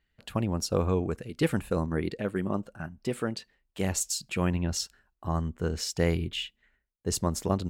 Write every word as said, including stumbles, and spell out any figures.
twenty-one Soho with a different film read every month and different guests joining us on the stage. This month's London